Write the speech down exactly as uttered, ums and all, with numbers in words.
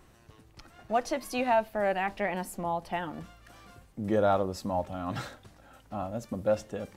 What tips do you have for an actor in a small town? Get out of the small town. Uh, that's my best tip.